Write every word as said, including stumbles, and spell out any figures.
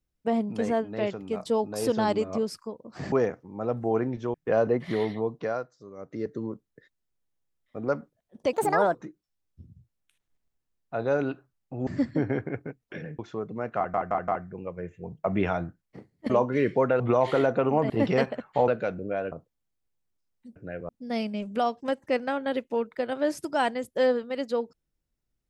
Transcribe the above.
बहन के नहीं साथ नहीं बैठ के सुनना, जोक नहीं सुना रही सुनना। थी उसको। हुए मतलब बोरिंग जो यार, देख योग वो क्या सुनाती है तू, मतलब ते तो सुनाओ। सुनाती अगर हूँ तो मैं काट काट काट काट दूंगा भाई फोन अभी हाल। ब्लॉक की रिपोर्ट ब्लॉक अलग करूंगा ठीक है, और अलग कर दूंगा यार। नहीं बात। नहीं नहीं, ब्लॉक मत करना, वरना रिपोर्ट करना। बस तू गाने अ, मेरे जोक